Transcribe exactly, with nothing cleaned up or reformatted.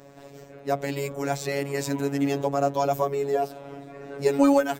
Ya películas, series, entretenimiento para todas las familias. Y en muy buenas